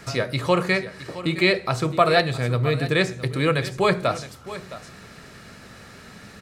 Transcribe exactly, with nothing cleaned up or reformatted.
y Jorge, y que hace un par de años, en el dos mil veintitrés, estuvieron expuestas